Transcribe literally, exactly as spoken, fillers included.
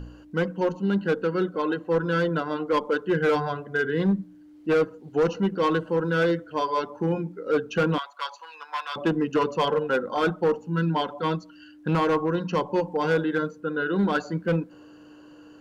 Մենք փորձում ենք հետևել Կալիֆոռնիայի նահանգապետի հրահանգներին եւ ոչ մի Կալիֆոռնիայի քաղաքում չեն անցկացվում նմանատիպ միջոցառումներ, այլ փորձում են մարդկանց հնարավորին չափով պահել իրենց տներում, այսինքն